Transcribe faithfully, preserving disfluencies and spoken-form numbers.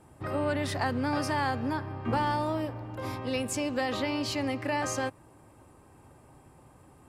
Куришь одну за одной, балуют ли тебя женщины красотой?